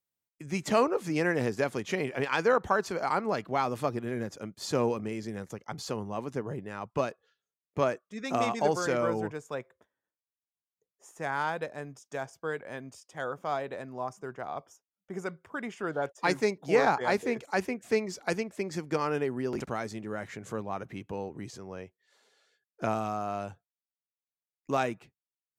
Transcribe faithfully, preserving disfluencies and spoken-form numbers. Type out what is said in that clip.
the tone of the internet has definitely changed. I mean, I, there are parts of it I'm like, wow, the fucking internet's um, so amazing. And it's like, I'm so in love with it right now. But, but do you think maybe uh, the also, Bernie Bros are just like sad and desperate and terrified and lost their jobs? Because I'm pretty sure that's. I think, yeah, I think, I think things, I think things have gone in a really surprising direction for a lot of people recently. Uh, like,